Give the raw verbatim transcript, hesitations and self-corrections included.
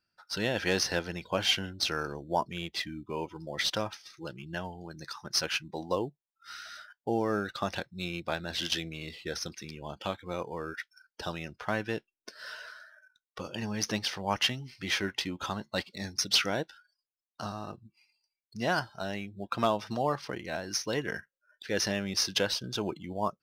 So yeah, if you guys have any questions or want me to go over more stuff, let me know in the comment section below, or contact me by messaging me if you have something you want to talk about, or tell me in private. But anyways, thanks for watching. Be sure to comment, like, and subscribe. Um, yeah, I will come out with more for you guys later. If you guys have any suggestions or what you want